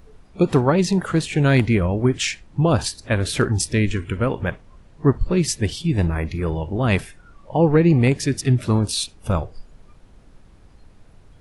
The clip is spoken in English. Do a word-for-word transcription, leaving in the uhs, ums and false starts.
But the rising Christian ideal, which must, at a certain stage of development, replace the heathen ideal of life, already makes its influence felt.